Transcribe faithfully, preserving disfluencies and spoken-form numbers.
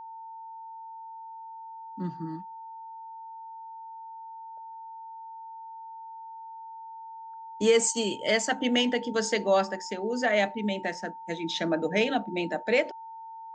Uhum. E esse, essa pimenta que você gosta, que você usa, é a pimenta essa que a gente chama do reino, a pimenta preta?